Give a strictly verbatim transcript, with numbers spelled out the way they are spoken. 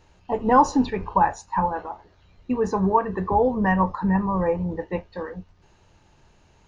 At Nelson's request, however, he was awarded the gold medal commemorating the victory.